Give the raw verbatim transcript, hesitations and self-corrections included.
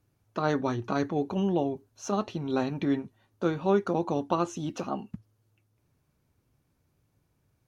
大圍大埔公路沙田嶺段對開嗰個巴士站